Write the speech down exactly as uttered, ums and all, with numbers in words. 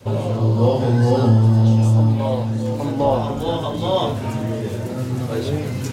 الله الله الله الله الله